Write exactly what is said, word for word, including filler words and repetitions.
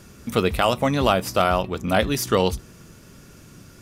for the California lifestyle with nightly strolls